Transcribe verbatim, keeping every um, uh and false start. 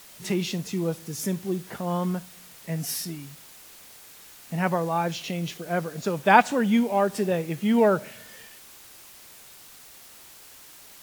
invitation to us to simply come and see and have our lives changed forever. And so if that's where you are today, if you are